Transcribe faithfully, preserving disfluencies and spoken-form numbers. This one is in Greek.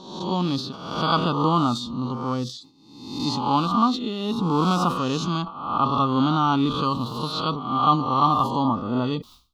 εικόνες, κάποια donuts, να το πω έτσι, τις εικόνες μας και έτσι μπορούμε να τις αφαιρέσουμε από τα δεδομένα λήψεώς μας. Αυτό φυσικά το κάνουν προγράμματα αυτόματα. Δηλαδή,